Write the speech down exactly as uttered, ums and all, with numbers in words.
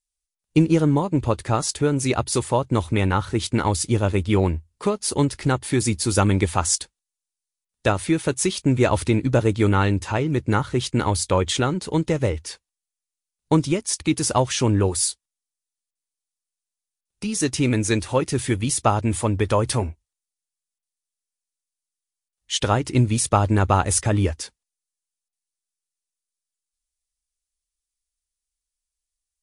In Ihrem Morgenpodcast hören Sie ab sofort noch mehr Nachrichten aus Ihrer Region, kurz und knapp für Sie zusammengefasst. Dafür verzichten wir auf den überregionalen Teil mit Nachrichten aus Deutschland und der Welt. Und jetzt geht es auch schon los. Diese Themen sind heute für Wiesbaden von Bedeutung. Streit in Wiesbadener Bar eskaliert.